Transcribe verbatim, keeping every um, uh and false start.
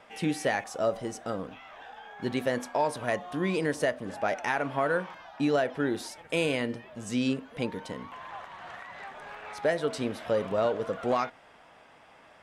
two sacks of his own. The defense also had three interceptions by Adam Harder, Eli Preuss, and Z. Pinkerton. Special teams played well with a block